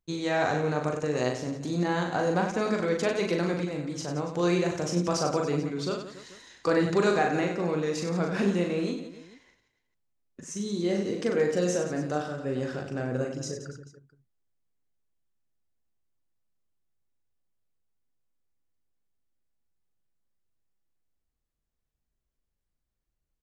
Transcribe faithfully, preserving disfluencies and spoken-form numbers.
y ya alguna parte de Argentina. Además, tengo que aprovechar de que no me piden visa, ¿no? Puedo ir hasta sin pasaporte incluso, con el puro carnet, como le decimos acá al D N I. Sí, es- hay que aprovechar esas ventajas de viajar, la verdad, aquí cerca.